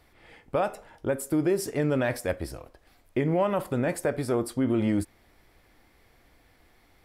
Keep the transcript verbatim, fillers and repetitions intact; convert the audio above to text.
But let's do this in the next episode. In one of the next episodes we will use